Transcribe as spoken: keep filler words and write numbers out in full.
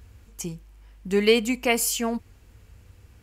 de l'éducation,